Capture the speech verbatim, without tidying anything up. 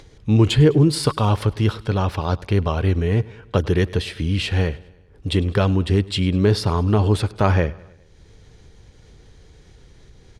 مجھے ان ثقافتی اختلافات کے بارے میں قدرے تشویش ہے جن کا مجھے چین میں سامنا ہو سکتا ہے۔